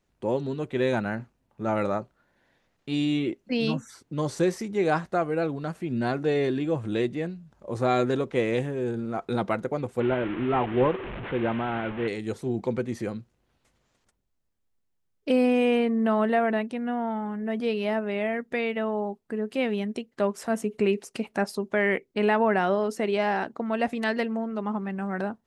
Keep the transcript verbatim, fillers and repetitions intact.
Todo el mundo quiere ganar, la verdad. Y no, Sí. s- no sé si llegaste a ver alguna final de League of Legends, o sea, de lo que es eh, la, la parte cuando fue la, la World, se llama de ellos su competición. Eh, no, la verdad que no, no llegué a ver, pero creo que vi en TikToks así clips que está súper elaborado. Sería como la final del mundo, más o menos, ¿verdad?